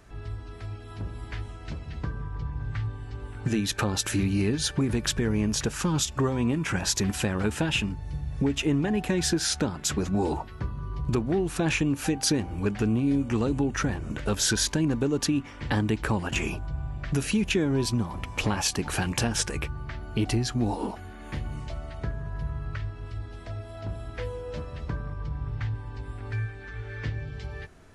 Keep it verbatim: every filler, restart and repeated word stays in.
These past few years, we've experienced a fast-growing interest in Pharaoh fashion, which in many cases starts with wool. The wool fashion fits in with the new global trend of sustainability and ecology. The future is not plastic fantastic, it is wool.